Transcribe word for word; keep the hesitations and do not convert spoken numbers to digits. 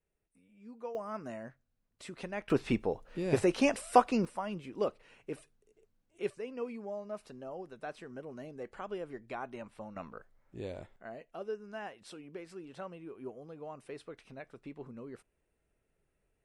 you go on there to connect with people. Yeah. If they can't fucking find you, look, if if they know you well enough to know that that's your middle name, they probably have your goddamn phone number. Yeah. All right. Other than that, so you basically you're telling me you you only go on Facebook to connect with people who know your